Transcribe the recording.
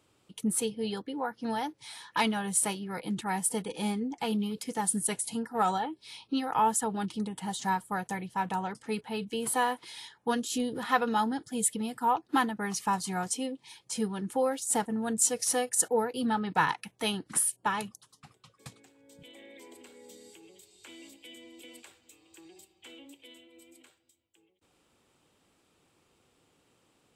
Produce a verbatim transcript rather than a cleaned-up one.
You can see who you'll be working with. I noticed that you are interested in a new two thousand sixteen Corolla, and you're also wanting to test drive for a thirty-five dollar prepaid Visa. Once you have a moment, please give me a call. My number is five zero two, two one four, seven one six six, or email me back. Thanks. Bye.